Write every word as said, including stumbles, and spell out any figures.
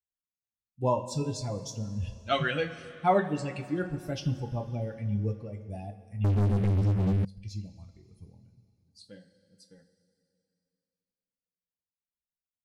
Well, so does Howard Stern. Oh, really? Howard was like, if you're a professional football player and you look like that, and you don't want to be with a woman, it's because you don't want to be with a woman. That's fair. That's fair.